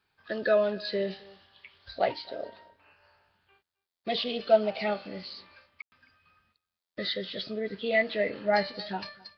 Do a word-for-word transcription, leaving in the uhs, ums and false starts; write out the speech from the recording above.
and go on to Play Store. Make sure you've got an account for this. This is just under the key entry right at the top.